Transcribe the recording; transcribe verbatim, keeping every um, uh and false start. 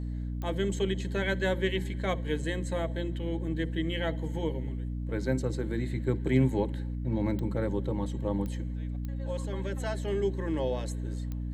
Avem solicitarea de a verifica prezența pentru îndeplinirea quorumului. Prezența se verifică prin vot în momentul în care votăm asupra moțiunii. O să învățați un lucru nou astăzi.